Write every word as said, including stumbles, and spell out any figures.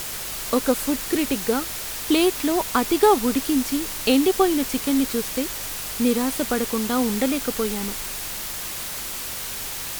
ఒక ఫుడ్ క్రిటిక్గా, ప్లేట్లో అతిగా ఉడికించి, ఎండిపోయిన చికెన్ని చూస్తే నిరాశపడకుండా ఉండలేకపోయాను.